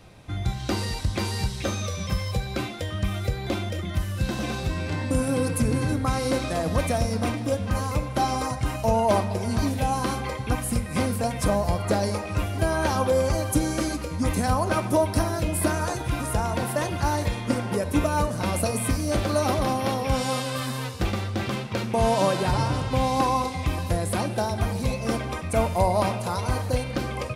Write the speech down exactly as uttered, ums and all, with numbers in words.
มือถือไม่แต่หัวใจมันเปื้อนน้ำตาออกลีลาลำสิ่งให้แฟนชอบใจหน้าเวทีอยู่แถวลำโพงข้างซ้ายผู้สาวแฟนไอยืนเบียดผู้บ่าวหาวใส่เสียงร้องบ่อยากมองแต่สายตามันเห็นเจ้าออกท่าเต้น